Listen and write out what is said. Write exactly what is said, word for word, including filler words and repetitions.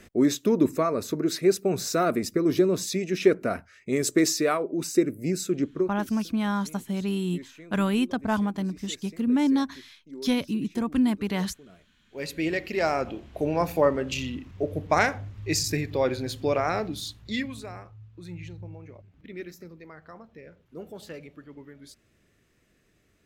O estudo fala sobre os responsáveis pelo genocídio Chetá, em especial ο Serviço de Proteção. Παράδειγμα, έχει μια σταθερή ροή, τα πράγματα είναι πιο συγκεκριμένα και οι τρόποι να επηρεαστούν. O S P I ele é criado como uma forma de ocupar esses territórios inexplorados e usar os indígenas como mão de obra. Primeiro, eles tentam demarcar uma terra, não conseguem porque o governo do